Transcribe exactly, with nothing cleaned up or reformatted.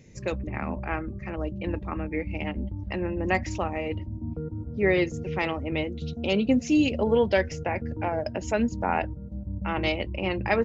scope now, um, kind of like in the palm of your hand. And then the next slide, here is the final image. And you can see a little dark speck, uh, a sunspot on it. And I was